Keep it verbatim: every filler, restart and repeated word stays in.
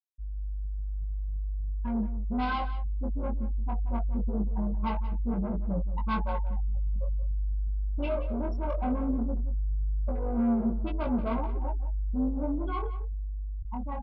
And now, the person who has practices and how to do this have that. Here, this will, and then you just um, keep on going in the middle, as I